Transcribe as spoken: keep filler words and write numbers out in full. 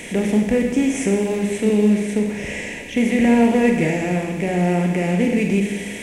Dans son petit seau, seau, seau, Jésus la regarde, regarde, regarde et lui dit: